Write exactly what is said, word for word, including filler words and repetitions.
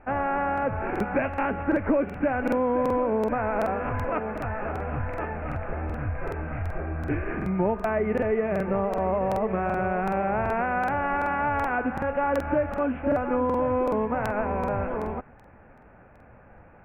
به قصد کشتن اومد مغیره نامد به قصد کشتن اومد